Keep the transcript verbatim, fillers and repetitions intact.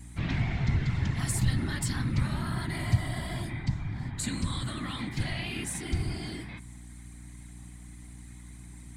I spend my time running to all the wrong places.